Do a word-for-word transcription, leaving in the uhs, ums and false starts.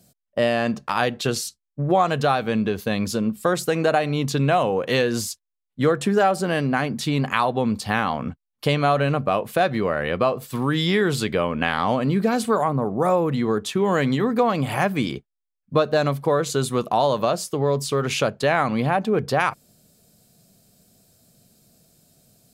and I just want to dive into things. And first thing that I need to know is your two thousand nineteen album Town came out in about February, about three years ago now, and you guys were on the road, you were touring, you were going heavy. But then, of course, as with all of us, the world sort of shut down. We had to adapt.